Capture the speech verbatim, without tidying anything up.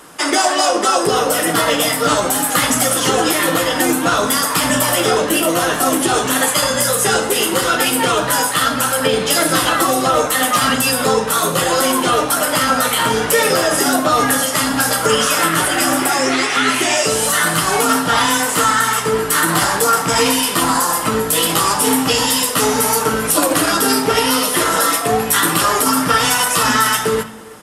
Go low, go low, everybody get low. Time still to show, yeah, with a new flow. Now everybody go, people wanna go Joe. Gotta steal a little selfie with my big note. Cause I'm rockin' in just like a polo. And I'm driving you low, I'll let a lingo. Up and down like a big little sailboat. Cause it's down by the breeze, yeah, cause I don't know. I say, I know what fans like, I know what they want. They all can be cool, so come and play time. I know what fans like.